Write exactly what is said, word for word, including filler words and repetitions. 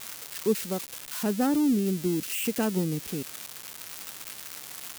اس وقت ہزاروں میل دور شکاگو میں تھے۔